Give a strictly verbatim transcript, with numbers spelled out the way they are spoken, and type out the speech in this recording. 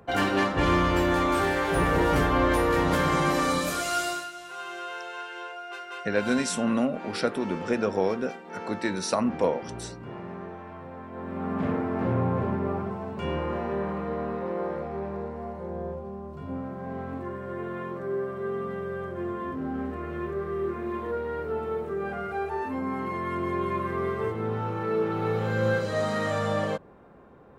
Elle a donné son nom au château de Brederode, à côté de Zandpoort.